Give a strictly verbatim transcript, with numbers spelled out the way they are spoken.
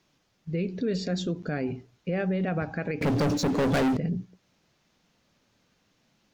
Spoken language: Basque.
Deitu ezazu Kai, ea bera bakarrik etortzeko gai den.